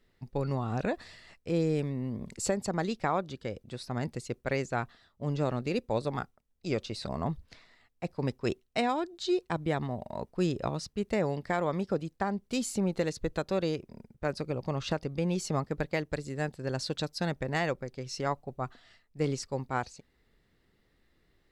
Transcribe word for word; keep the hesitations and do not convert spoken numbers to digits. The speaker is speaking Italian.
un po' noir, e senza Malika oggi, che giustamente si è presa un giorno di riposo, ma io ci sono. Eccomi qui, e oggi abbiamo qui ospite un caro amico di tantissimi telespettatori, penso che lo conosciate benissimo anche perché è il presidente dell'associazione Penelope che si occupa degli scomparsi.